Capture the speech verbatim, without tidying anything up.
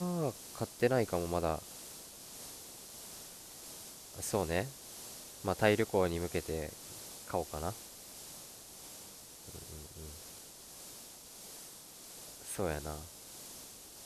あ、買ってないかも、まだ。そうね。まあ、タイ旅行に向けて買おうかな。うんうんうん。そうやな。